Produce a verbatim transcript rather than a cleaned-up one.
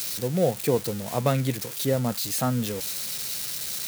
ども京都のアバンギルド木屋町三条